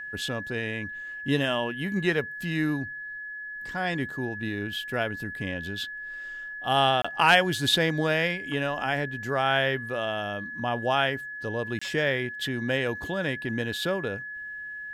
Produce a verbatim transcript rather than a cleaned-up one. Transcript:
or something, you know, you can get a few kind of cool views driving through Kansas. Uh, I was the same way. You know, I had to drive uh, my wife, the lovely Shay, to Mayo Clinic in Minnesota